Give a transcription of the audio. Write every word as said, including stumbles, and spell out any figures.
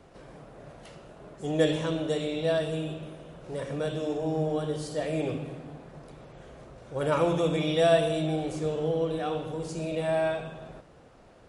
إن الحمد لله نحمده ونستعينه ونعوذ بالله من شرور أنفسنا